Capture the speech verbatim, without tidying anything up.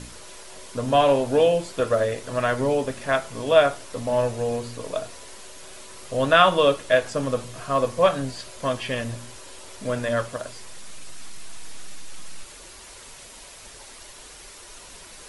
the model rolls to the right, and when I roll the cap to the left, the model rolls to the left. We'll now look at some of the how the buttons function when they are pressed.